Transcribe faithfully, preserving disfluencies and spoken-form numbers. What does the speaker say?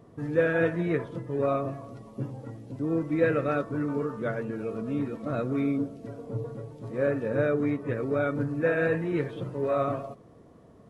الليالي الصفوة دوب يا الغافل وارجع للغني القهوي، يا الهاوي تهوى من لياليه صفوة.